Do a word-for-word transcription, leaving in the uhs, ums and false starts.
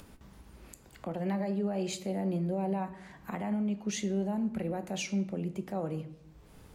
Ordenagailua ixtera nindoala hara non ikusi dudan pribatasun politika hori.